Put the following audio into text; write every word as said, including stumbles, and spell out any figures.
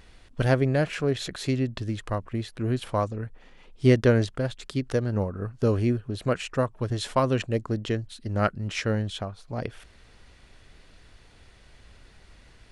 But having naturally succeeded to these properties through his father, he had done his best to keep them in order, though he was much struck with his father's negligence in not insuring South's life.